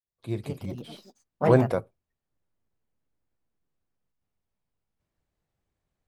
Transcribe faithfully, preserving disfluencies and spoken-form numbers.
كتير كتير. كتير. وانت؟ وانت؟